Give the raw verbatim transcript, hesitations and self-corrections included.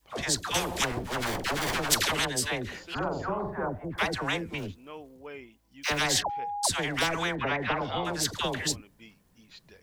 His code is coming and saying, tried to rape me. No way you and I saw he ran away when I got a hold of his cloak.